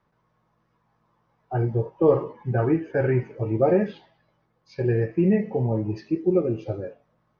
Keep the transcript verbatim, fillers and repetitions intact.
Al doctor David Ferriz Olivares se le define como el discípulo del saber.